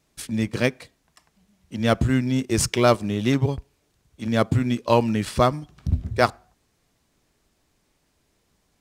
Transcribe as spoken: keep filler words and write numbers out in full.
ni grec, il n'y a plus ni esclave ni libre, il n'y a plus ni homme ni femme, car